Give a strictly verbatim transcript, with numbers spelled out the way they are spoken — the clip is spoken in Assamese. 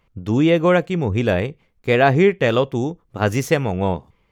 দুই এগৰাকী মহিলাই কেৰাহীৰ তেলতো ভাজিছে মঙহ